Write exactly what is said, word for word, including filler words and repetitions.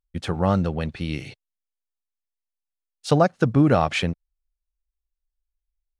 to run the WinPE. Select the boot option